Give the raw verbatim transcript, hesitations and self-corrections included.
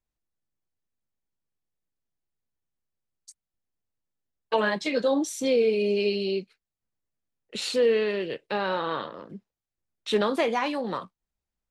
呃，这个东西是呃，只能在家用吗？